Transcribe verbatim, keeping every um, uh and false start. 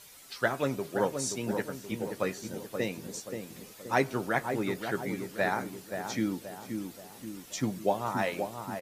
traveling the world, seeing different people, places, and things, I directly attribute that to to to why